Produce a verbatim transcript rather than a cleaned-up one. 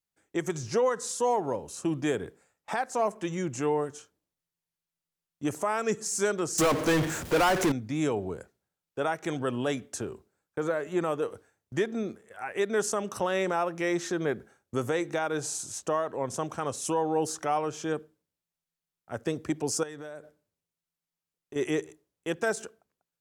If it's George Soros who did it, hats off to you, George. You finally send us something that I can deal with, that I can relate to. Because, you know, the, didn't, isn't there some claim, allegation that Vivek got his start on some kind of Soros scholarship? I think people say that. It, it, if that's,